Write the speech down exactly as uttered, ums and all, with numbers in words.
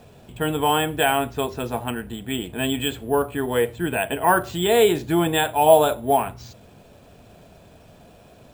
Turn the volume down until it says one hundred D B, and then you just work your way through that. And R T A is doing that all at once.